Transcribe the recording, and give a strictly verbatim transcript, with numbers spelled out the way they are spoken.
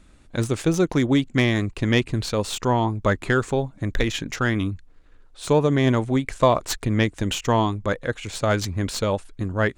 As the physically weak man can make himself strong by careful and patient training, so the man of weak thoughts can make them strong by exercising himself in right